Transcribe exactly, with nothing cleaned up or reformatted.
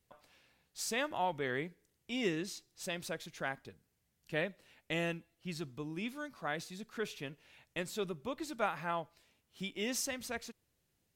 Sam Allberry is same-sex attracted, okay? And he's a believer in Christ. He's a Christian. And so the book is about how he is same-sex attracted.